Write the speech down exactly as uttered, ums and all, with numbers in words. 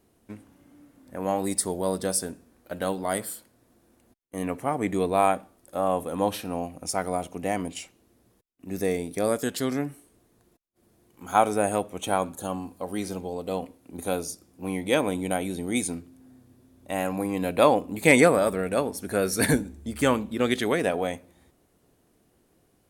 It won't lead to a well-adjusted adult life. And it'll probably do a lot of emotional and psychological damage. Do they yell at their children? How does that help a child become a reasonable adult? Because when you're yelling, you're not using reason. And when you're an adult, you can't yell at other adults because you don't you don't get your way that way.